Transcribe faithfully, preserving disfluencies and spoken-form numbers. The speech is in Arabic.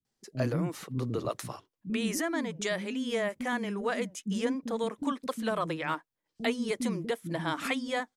العنف ضد الأطفال. بزمن الجاهلية كان الوأد ينتظر كل طفلة رضيعة أن يتم دفنها حية